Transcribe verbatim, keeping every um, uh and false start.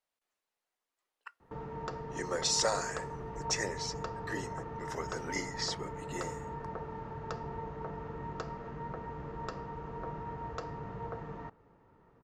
You must sign the tenancy agreement before the lease will begin.